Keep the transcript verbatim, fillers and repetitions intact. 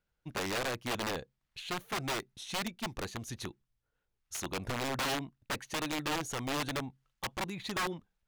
തയ്യാറാക്കിയതിന് chef എന്നെ ശരിക്കും പ്രശംസിച്ചു. സുഗന്ധങ്ങളുടെയും ടെക്സ്ചറുകളുടെയും സംയോജനം അപ്രതീക്ഷിതവും